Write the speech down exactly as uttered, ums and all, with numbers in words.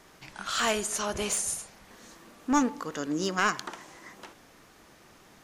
はい、そうです。モンゴルには